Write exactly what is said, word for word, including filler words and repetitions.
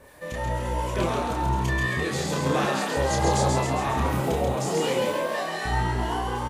This is the last